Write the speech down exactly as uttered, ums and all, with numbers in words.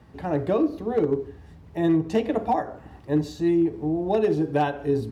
kind of go through and take it apart and see what is it that is